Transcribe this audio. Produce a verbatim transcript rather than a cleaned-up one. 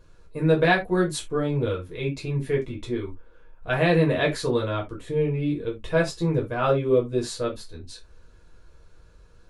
In the backward spring of eighteen fifty-two, I had an excellent opportunity of testing the value of this substance.